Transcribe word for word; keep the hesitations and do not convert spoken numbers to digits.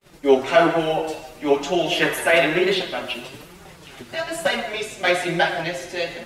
your cohort, your tall ships, say in leadership functions. They're the same may seem mechanistic and